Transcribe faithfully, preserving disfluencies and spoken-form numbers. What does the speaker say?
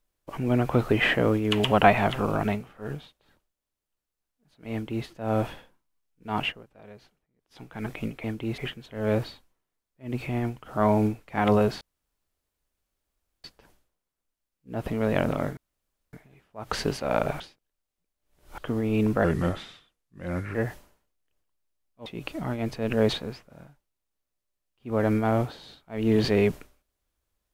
I'm gonna quickly show you what I have running first. Some A M D stuff. Not sure what that is. It's some kind of K M D station service. Bandicam, Chrome, Catalyst. Nothing really out of the ordinary. Flux is a green brightness manager. Oriented race is the keyboard and mouse. I use a